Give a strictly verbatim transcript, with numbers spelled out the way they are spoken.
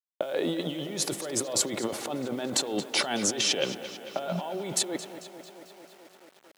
Uh, you, you used the phrase last week of a fundamental transition. Uh, are we to